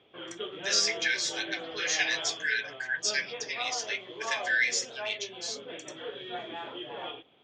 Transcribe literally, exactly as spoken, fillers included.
This suggests that evolution and spread occurred simultaneously within various lineages.